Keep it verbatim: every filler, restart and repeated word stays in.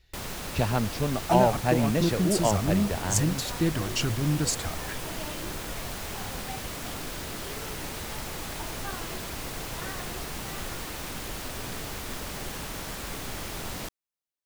که همچون آفرینش او آفریده اند